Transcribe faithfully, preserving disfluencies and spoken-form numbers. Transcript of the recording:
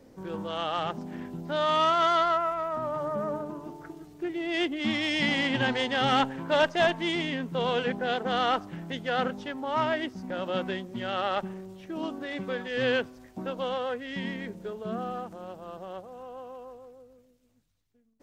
Глаз так взгляни на меня хоть один только раз, ярче майского дня, чудный блеск твоих глаз.